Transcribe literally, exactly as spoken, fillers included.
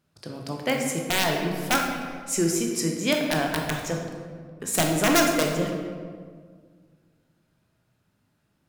En tant que tel, c'est pas une fin, c'est aussi de se dire euh, à partir de sa mise en œuvre, c'est-à-dire